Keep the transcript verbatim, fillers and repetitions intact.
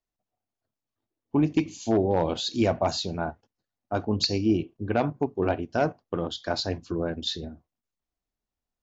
Polític fogós i apassionat, aconseguí gran popularitat però escassa influència.